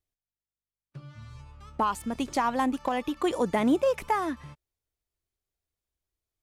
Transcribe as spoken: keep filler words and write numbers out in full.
ਬਾਸਮਤੀ ਚਾਵਲਾਂ ਦੀ ਕੁਆਲਿਟੀ ਕੋਈ ਉਦਾਂ ਨਹੀਂ ਦੇਖਦਾ।